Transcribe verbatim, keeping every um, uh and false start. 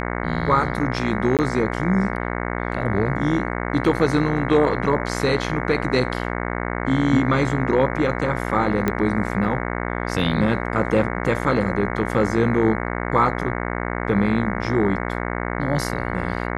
quatro de doze a quinze. Cara, boa. E estou fazendo um do, drop set no pack deck. E mais um drop até a falha depois no final. Sim. Né? Até, até falhar. Eu estou fazendo quatro também de oito. Nossa. É.